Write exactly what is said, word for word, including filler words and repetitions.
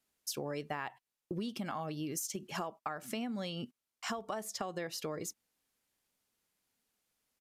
story that we can all use to help our family, help us tell their stories.